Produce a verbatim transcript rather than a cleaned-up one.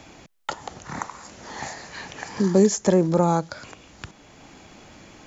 быстрый брак